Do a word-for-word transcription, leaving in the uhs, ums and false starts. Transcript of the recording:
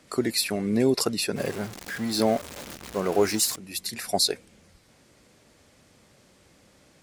Collection néo-traditionnelle, puisant dans le registre du style français.